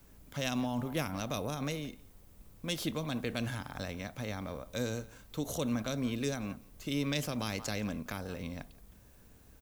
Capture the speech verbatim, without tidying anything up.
พยายามมองทุกอย่างแล้วแบบว่าไม่ไม่คิดว่ามันเป็นปัญหาอะไรเงี้ยพยายามแบบว่าเออทุกคนมันก็มีเรื่องที่ไม่สบายใจเหมือนกันอะไรเงี้ย